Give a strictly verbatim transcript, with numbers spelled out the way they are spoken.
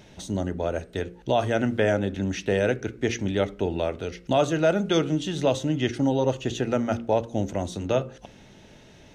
ibarətdir. Layihənin bəyan edilmiş dəyəri qırx beş milyard dollardır. Nazirlərin dördüncü iclasının yekun olaraq keçirilən mətbuat konfransında